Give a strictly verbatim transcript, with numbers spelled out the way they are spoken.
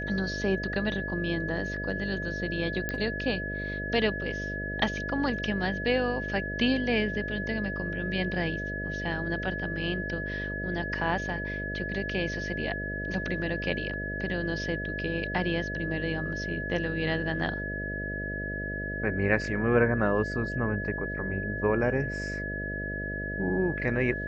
No sé, ¿tú qué me recomiendas? ¿Cuál de los dos sería? Yo creo que, pero pues, así como el que más veo factible es de pronto que me compre un bien raíz, o sea, un apartamento, una casa. Yo creo que eso sería lo primero que haría. Pero no sé, ¿tú qué harías primero, digamos, si te lo hubieras ganado? Pues mira, si yo me hubiera ganado esos noventa y cuatro mil dólares, uh, que no,